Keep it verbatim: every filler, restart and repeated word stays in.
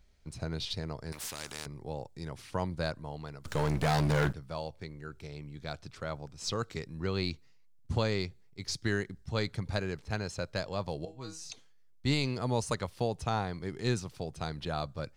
Tennis Channel Inside In. Well, you know, from that moment of going down there, developing your game, you got to travel the circuit and really play experience, play competitive tennis at that level. What was being almost like a full-time, it is a full-time job, but